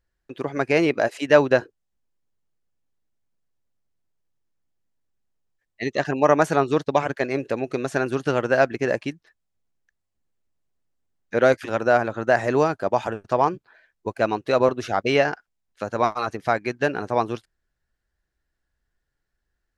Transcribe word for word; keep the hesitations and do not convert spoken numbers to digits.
تروح مكان يبقى فيه ده وده. يعني أنتِ آخر مرّة مثلًا زُرتِ بحر كان إمتى؟ ممكن مثلًا زُرتِ الغردقة قبل كده أكيد؟ إيه رأيك في الغردقة؟ الغردقة حلوة كبحر طبعًا، وكمنطقة برضه شعبية، فطبعًا هتنفعك جدًا. أنا طبعًا زُرت